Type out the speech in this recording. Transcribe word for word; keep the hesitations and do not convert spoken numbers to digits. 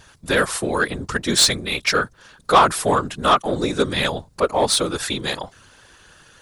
Therefore, in producing nature, God formed not only the male, but also the female.